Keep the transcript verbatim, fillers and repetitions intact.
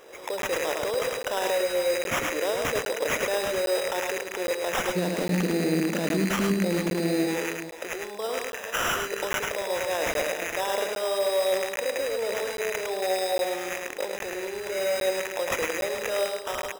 conservatori care presigurează că păstrează atât pasiunea pentru tradiții, pentru limbă și o să promovează. Dar cred că e nevoie de o întâlnire consecventă a